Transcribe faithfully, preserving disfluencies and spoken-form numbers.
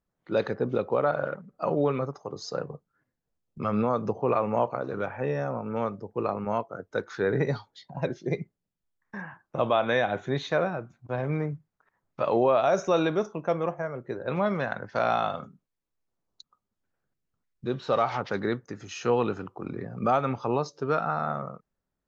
تلاقي كاتب لك ورقة أول ما تدخل السايبر: ممنوع الدخول على المواقع الإباحية، ممنوع الدخول على المواقع التكفيرية ومش عارف إيه. طبعا إيه، عارفين الشباب، فاهمني؟ فهو أصلا اللي بيدخل كان بيروح يعمل كده. المهم يعني، ف دي بصراحة تجربتي في الشغل في الكلية. بعد ما خلصت بقى